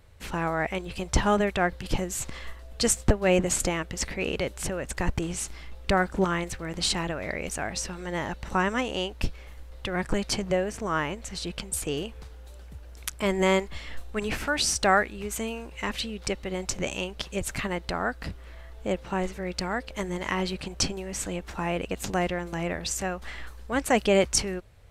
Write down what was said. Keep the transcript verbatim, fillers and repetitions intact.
flower, and you can tell they're dark because just the way the stamp is created. So it's got these dark lines where the shadow areas are. So I'm going to apply my ink directly to those lines, as you can see. And then when you first start using, after you dip it into the ink, it's kind of dark. It applies very dark, and then as you continuously apply it, it gets lighter and lighter. So once I get it to